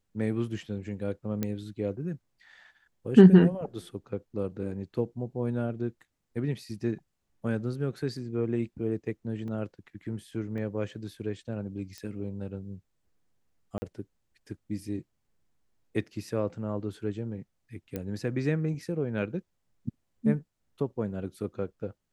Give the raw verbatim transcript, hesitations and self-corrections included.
Meybuz düşünüyorum çünkü aklıma Meybuz geldi de. Hı Başka hı. ne vardı sokaklarda yani top mop oynardık. Ne bileyim siz de oynadınız mı yoksa siz böyle ilk böyle teknolojinin artık hüküm sürmeye başladığı süreçler hani bilgisayar oyunlarının artık bir tık bizi etkisi altına aldığı sürece mi denk geldi? Mesela biz hem bilgisayar oynardık hem top oynardık sokakta.